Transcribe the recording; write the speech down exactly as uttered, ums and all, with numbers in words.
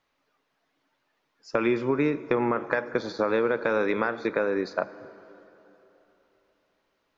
Salisbury té un mercat que se celebra cada dimarts i cada dissabte.